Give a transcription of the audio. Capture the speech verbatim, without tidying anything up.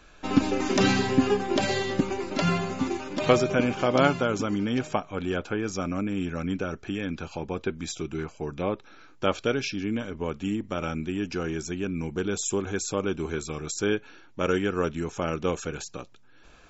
تازه‌ترین خبر در زمینه فعالیت‌های زنان ایرانی در پی انتخابات بیست و دوم خرداد، دفتر شیرین عبادی برنده جایزه نوبل صلح سال دو هزار و سه برای رادیو فردا فرستاد.